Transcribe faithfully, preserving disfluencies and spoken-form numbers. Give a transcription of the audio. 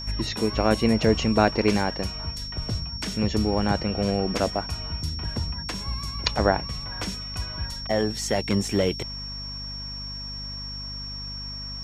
Diyos ko, tsaka sinacharge yung battery natin. Sinusubukan natin kung ubra pa. Alright. twelve seconds later.